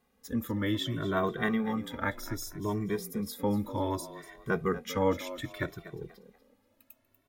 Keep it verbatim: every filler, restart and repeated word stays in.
This information allowed anyone to access long-distance phone calls that were charged to Catapult.